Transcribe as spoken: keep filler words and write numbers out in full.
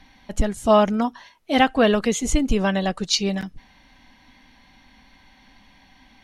al forno era quello che si sentiva nella cucina.